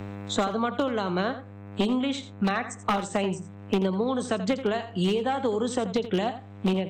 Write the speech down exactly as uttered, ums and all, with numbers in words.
so அது மட்டும் இல்லாமல் இங்கிலீஷ், மேத்ஸ் ஆர் சயின்ஸ் இந்த மூணு சப்ஜெக்டில் ஏதாவது ஒரு சப்ஜெக்டில் நீங்கள்